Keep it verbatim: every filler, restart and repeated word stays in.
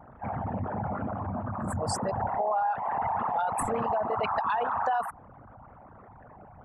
そしてここは松井が出てきた。空いた